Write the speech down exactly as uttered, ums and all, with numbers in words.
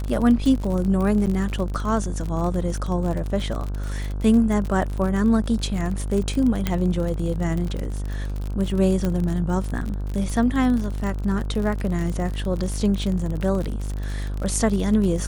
Yet when people, ignoring the natural causes of all that is called artificial, think that but for an unlucky chance they too might have enjoyed the advantages which raise other men above them, they sometimes affect not to recognize actual distinctions and abilities, or study enviously